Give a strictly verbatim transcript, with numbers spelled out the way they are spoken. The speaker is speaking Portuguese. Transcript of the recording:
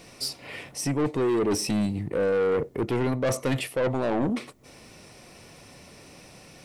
single player, assim. É, eu tô jogando bastante Fórmula um.